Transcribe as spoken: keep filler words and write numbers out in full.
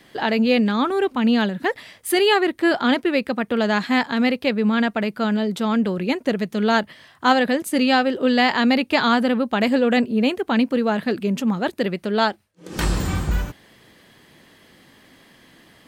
அடங்கிய நானூறு பணியாளர்கள் சிரியாவிற்கு அனுப்பி வைக்கப்பட்டுள்ளதாக அமெரிக்க விமானப்படை கர்னல் ஜான் டோரியன் தெரிவித்துள்ளார். அவர்கள் சிரியாவில் உள்ள அமெரிக்க ஆதரவு படைகளுடன் இணைந்து பணிபுரிவார்கள் என்றும் அவர் தெரிவித்துள்ளார்.